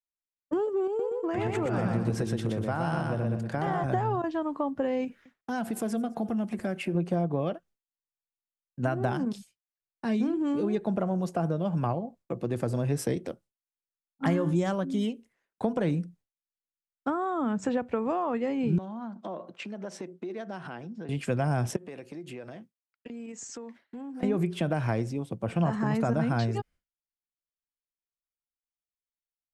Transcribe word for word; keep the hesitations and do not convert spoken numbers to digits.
Uhum, lembro. A gente ficou na dúvida se a gente levava, era muito caro. É, até hoje eu não comprei. Ah, fui fazer uma compra no aplicativo aqui agora, da hum. Dark. Aí uhum. eu ia comprar uma mostarda normal, pra poder fazer uma receita. Aí eu vi ela aqui, comprei. Ah, você já provou? E aí? Nossa, ó, tinha da Cepera e a da Heinz. A gente foi da Cepera aquele dia, né? Isso. Uhum. Aí eu vi que tinha da Heinz e eu sou apaixonado por mostarda da Heinz.